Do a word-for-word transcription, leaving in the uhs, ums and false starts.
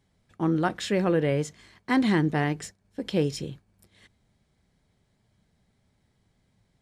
on luxury holidays and handbags for Katie.